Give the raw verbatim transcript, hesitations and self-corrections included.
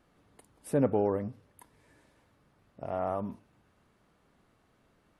Cinnaboring. Um,